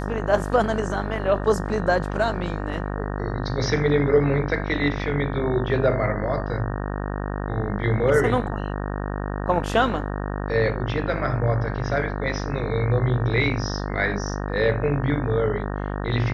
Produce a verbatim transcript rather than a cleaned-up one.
possibilidades para analisar a melhor possibilidade para mim, né? Você me lembrou muito aquele filme do Dia da Marmota, o Bill Murray. Você não... Como que chama? É, o Dia da Marmota. Quem sabe conhece o nome em inglês, mas é com o Bill Murray. Ele